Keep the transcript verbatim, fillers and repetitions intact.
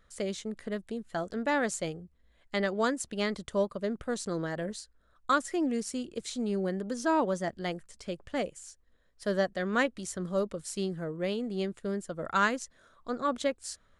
conversation could have been felt embarrassing, and at once began to talk of impersonal matters, asking Lucy if she knew when the bazaar was at length to take place, so that there might be some hope of seeing her rein the influence of her eyes on objects